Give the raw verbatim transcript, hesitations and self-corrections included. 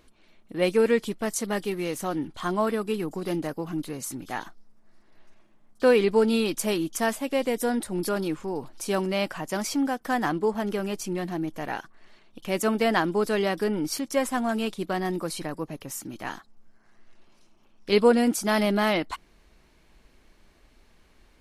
외교를 뒷받침하기 위해선 방어력이 요구된다고 강조했습니다. 또 일본이 제이 차 세계대전 종전 이후 지역 내 가장 심각한 안보 환경에 직면함에 따라 개정된 안보 전략은 실제 상황에 기반한 것이라고 밝혔습니다. 일본은 지난해 말